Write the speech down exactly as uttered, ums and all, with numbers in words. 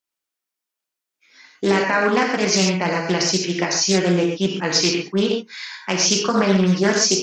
La taula presenta la classificació de l'equip al circuit, així com el millor ciclista.